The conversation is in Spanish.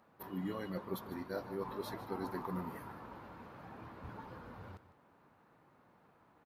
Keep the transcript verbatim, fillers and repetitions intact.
influyó en la prosperidad de otros sectores de economía.